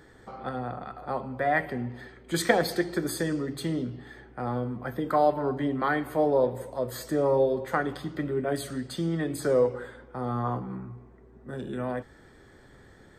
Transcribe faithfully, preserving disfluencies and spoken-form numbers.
uh, out and back and just kind of stick to the same routine. Um, I think all of them are being mindful of, of still trying to keep into a nice routine. And so, um, you know, I,